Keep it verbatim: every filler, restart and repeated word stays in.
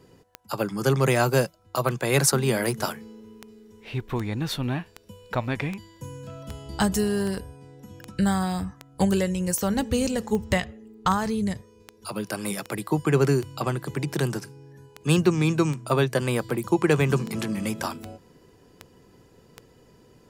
அவள் முதல் முறையாக அவன் பெயர் சொல்லி அழைத்தாள். இப்போ என்ன சொன்ன? கமகை, அது நான் உங்களை நீங்க சொன்ன பேர்ல கூப்பிட்டேன், ஆரின்னு. அவள் தன்னை அப்படி கூப்பிடுவது அவனுக்கு பிடித்திருந்தது. மீண்டும் மீண்டும் அவள் தன்னை அப்படி கூப்பிட வேண்டும் என்று நினைத்தான்.